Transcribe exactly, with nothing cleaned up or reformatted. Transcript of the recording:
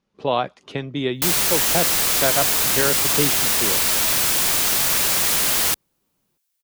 plot can be a useful test setup verification tool.